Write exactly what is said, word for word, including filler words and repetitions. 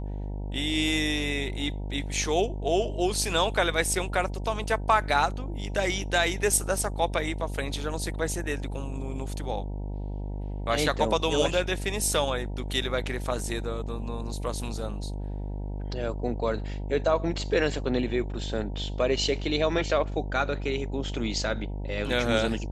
e, e, e show, ou, ou se não, cara, ele vai ser um cara totalmente apagado, e daí, daí dessa, dessa Copa aí pra frente eu já não sei o que vai ser dele no, no futebol. Eu acho então, que a Copa do Mundo acho... é a definição aí do que ele vai querer fazer do, do, no, nos próximos anos. É, eu concordo. Eu tava com muita esperança quando ele veio pro Santos. Parecia que ele realmente tava focado a querer reconstruir, sabe? É, os últimos uhum. anos de